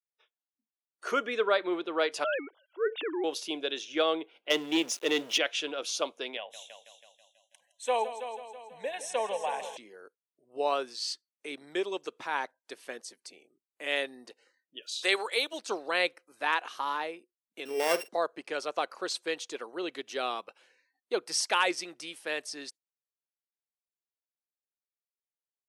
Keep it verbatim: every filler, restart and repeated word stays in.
Could be the right move at the right time for a Timberwolves team that is young and needs an injection of something else. So, so Minnesota last year was a middle-of-the-pack defensive team. And yes, they were able to rank that high in large part because I thought Chris Finch did a really good job, you know, disguising defenses,